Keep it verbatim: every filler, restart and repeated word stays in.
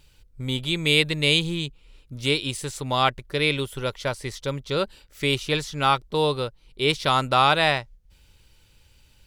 मिगी मेद नेईं ही जे इस स्मार्ट घरेलू सुरक्षा सिस्टम च फेशियल शनाखत होग। एह् शानदार ऐ!